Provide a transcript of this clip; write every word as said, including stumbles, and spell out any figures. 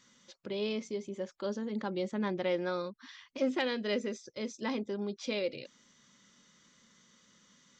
precios y esas cosas. En cambio, en San Andrés no. En San Andrés es, es la gente es muy chévere.